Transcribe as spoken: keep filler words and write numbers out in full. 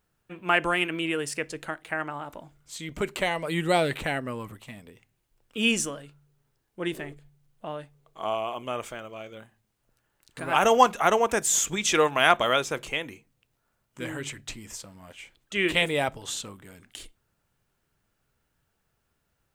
My brain immediately skipped to car- caramel apple. So you put caramel. You'd rather caramel over candy. Easily. What do you think, Ollie? Uh, I'm not a fan of either. God. I don't want. I don't want that sweet shit over my apple. I'd rather just have candy. That mm. hurts your teeth so much. Dude, candy apple is so good.